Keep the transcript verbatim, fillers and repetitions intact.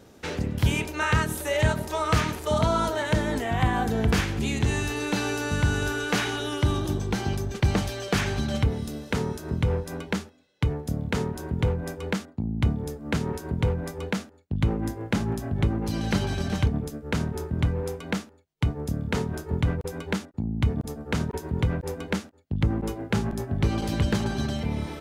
Keep myself from falling out of view.